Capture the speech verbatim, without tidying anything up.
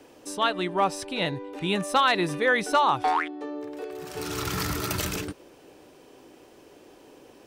Slightly rough skin, the inside is very soft.